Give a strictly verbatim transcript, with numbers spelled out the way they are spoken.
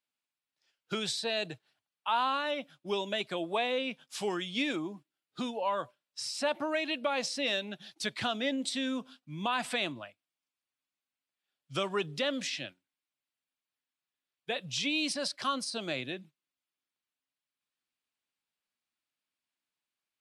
who said, I will make a way for you who are separated by sin to come into my family. The redemption that Jesus consummated